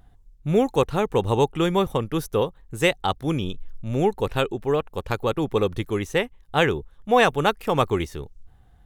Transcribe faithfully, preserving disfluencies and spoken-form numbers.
মোৰ কথাৰ প্ৰভাৱক লৈ মই সন্তুষ্ট যে আপুনি মোৰ কথাৰ ওপৰত কথা কোৱাটো উপলব্ধি কৰিছে আৰু মই আপোনাক ক্ষমা কৰিছোঁ।